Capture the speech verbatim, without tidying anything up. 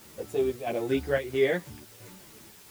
Let's say we've got a leak right here.